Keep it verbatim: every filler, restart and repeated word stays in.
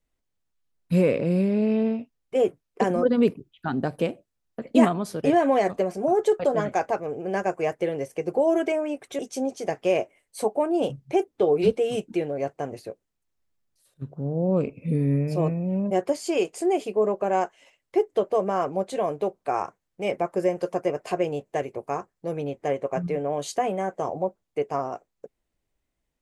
へえ。で、え、あの、ゴールデンウィーク期間だけ？いや、今もそれ？今もやってます。もうちょっとなんか多分長くやってるんですけど、ゴールデンウィーク中いちにちだけ、そこにペットを入れていいっていうのをやったんですよ。すごい。へそう。で、え。私、常日頃から、ペットと、まあ、もちろんどっか、ね、漠然と、例えば食べに行ったりとか、飲みに行ったりとかっていうのをしたいなとは思ってた